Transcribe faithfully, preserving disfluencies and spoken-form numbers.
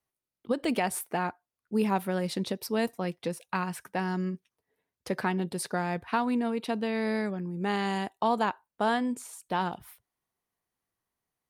with the guests that we have relationships with, like just ask them to kind of describe how we know each other, when we met, all that fun stuff.